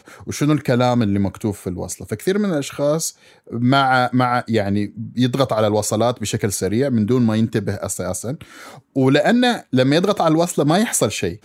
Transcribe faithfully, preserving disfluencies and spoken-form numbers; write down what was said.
وشنو الكلام اللي مكتوب في الوصلة. فكثير من الأشخاص مع مع يعني يضغط على الوصلات بشكل سريع من دون ما ينتبه أساسا، ولأنه لما يضغط على الوصلة ما يحصل شيء،